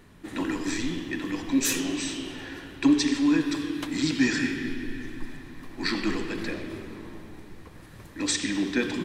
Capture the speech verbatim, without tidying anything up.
dans leur vie et dans leur conscience, dont ils vont être libérés au jour de leur baptême, lorsqu'ils vont être